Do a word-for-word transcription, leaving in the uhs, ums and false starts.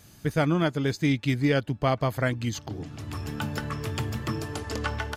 πιθανόν να τελεστεί η κηδεία του Πάπα Φραγκίσκου.